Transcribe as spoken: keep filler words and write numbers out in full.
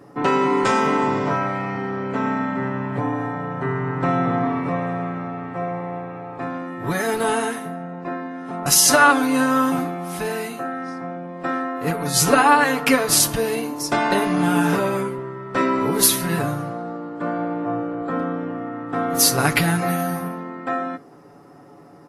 When I, I saw your face, it was like a space in my heart was filled. It's like I knew